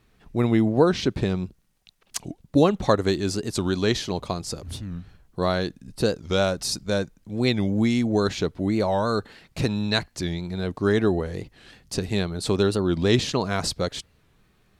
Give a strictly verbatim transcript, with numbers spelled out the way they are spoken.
when we worship him, one part of it is it's a relational concept, mm-hmm. right? To, that, that when we worship, we are connecting in a greater way to him. And so there's a relational aspect